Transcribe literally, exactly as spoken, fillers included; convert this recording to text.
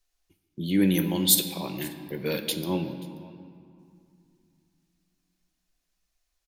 You and your monster partner revert to normal.